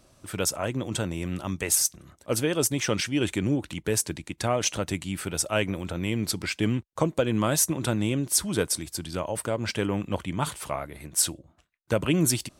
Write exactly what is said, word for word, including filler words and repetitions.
für das eigene Unternehmen am besten. Als wäre es nicht schon schwierig genug, die beste Digitalstrategie für das eigene Unternehmen zu bestimmen, kommt bei den meisten Unternehmen zusätzlich zu dieser Aufgabenstellung noch die Machtfrage hinzu. Da bringen sich die